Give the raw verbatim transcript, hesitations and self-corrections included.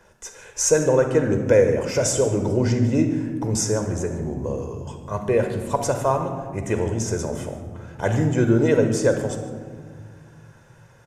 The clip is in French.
Celle dans laquelle le père, chasseur de gros gibier, conserve les animaux morts. Un père qui frappe sa femme et terrorise ses enfants. Adeline Dieudonné réussit à transmettre